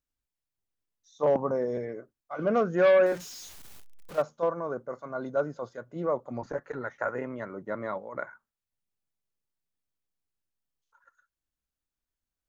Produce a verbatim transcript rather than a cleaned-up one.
sobre, al menos yo, es trastorno de personalidad disociativa o como sea que la academia lo llame ahora.